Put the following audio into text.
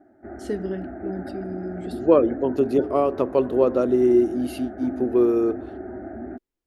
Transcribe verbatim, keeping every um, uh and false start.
C'est vrai, donc heu, je Tu suis vois? Ils vont te dire: «Ah, tu as pas le droit d'aller ici pour, heu»